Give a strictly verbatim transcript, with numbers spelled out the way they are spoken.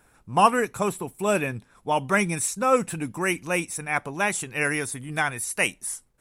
moderate coastal flooding while bringing snow to the Great Lakes and Appalachian areas of the United States.